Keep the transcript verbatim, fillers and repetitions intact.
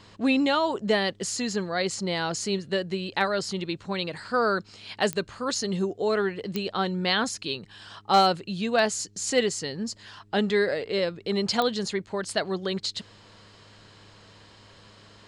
We know that Susan Rice now seems that the arrows seem to be pointing at her as the person who ordered the unmasking of U S citizens under uh, in intelligence reports that were linked to